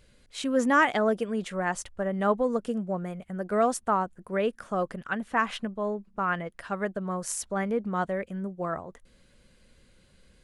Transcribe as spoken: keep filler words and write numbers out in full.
She was not elegantly dressed, but a noble-looking woman, and the girls thought the great cloak and unfashionable bonnet covered the most splendid mother in the world.